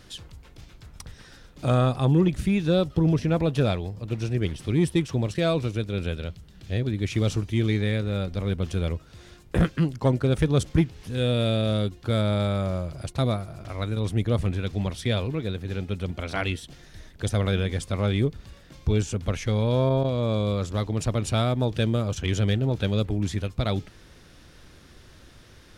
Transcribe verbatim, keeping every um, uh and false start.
Uh, amb l'únic fi de promocionar Platja d'Aro a tots els nivells, turístics, comercials, etcètera, etcètera. Eh? Vull dir que així va sortir la idea de, de Ràdio Platja d'Aro. Com que de fet l'esperit eh, que estava a darrere dels micròfons era comercial, perquè de fet eren tots empresaris que estaven darrere d'aquesta ràdio, pues per això eh, es va començar a pensar amb el tema, seriosament, amb el tema de publicitat per out.